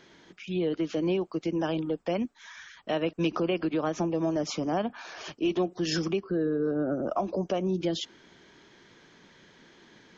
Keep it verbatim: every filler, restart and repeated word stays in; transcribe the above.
depuis euh, des années aux côtés de Marine Le Pen, avec mes collègues du Rassemblement national. Et donc, je voulais que, euh, en compagnie, bien sûr,